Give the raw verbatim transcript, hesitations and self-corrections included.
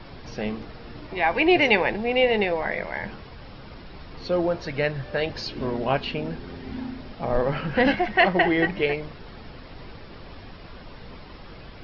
Same. Yeah, we need a new one. We need a new WarioWare. So once again, thanks for watching our, our weird game.